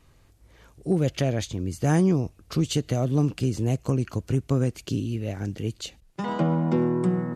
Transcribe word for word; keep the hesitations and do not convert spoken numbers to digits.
U večerašnjem izdanju čućete odlomke iz nekoliko pripovetki Ive Andrića.